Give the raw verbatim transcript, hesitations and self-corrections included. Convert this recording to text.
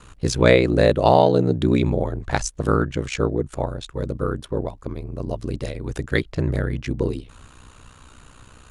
His way led all in the dewy morn past the verge of Sherwood Forest, where the birds were welcoming the lovely day with a great and merry jubilee.